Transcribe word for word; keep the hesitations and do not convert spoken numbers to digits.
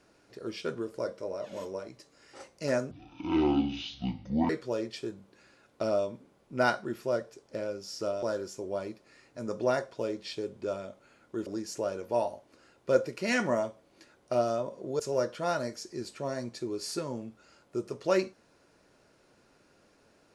or should reflect a lot more light. And as the gray plate should um, not reflect as uh, light as the white, and the black plate should uh, reflect least light of all. But the camera, uh, with electronics, is trying to assume that the plate